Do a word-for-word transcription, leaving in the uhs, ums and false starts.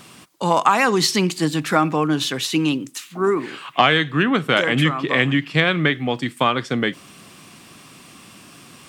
Oh, I always think that the trombonists are singing through. I agree with that, and trombone. you and you can make multiphonics and make